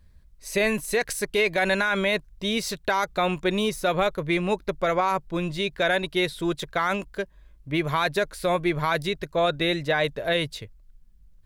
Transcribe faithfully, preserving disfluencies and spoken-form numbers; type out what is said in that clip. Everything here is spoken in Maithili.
सेंसेक्स के गणनामे तीसटा कम्पनीसभक विमुक्त प्रवाह पूँजीकरण के सूचकांक विभाजक सँ विभाजित कऽ देल जाइत अछि।